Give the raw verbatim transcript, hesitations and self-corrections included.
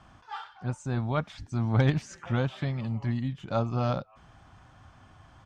As they watched the waves crashing into each other,